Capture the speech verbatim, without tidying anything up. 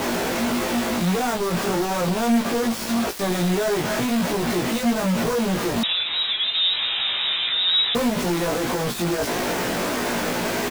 y a nuestros gobernantes serenidad de espíritu que tiendan puentes, puentes de reconciliación.